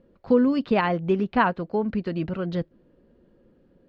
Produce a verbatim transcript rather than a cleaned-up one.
colui che ha il delicato compito di progettare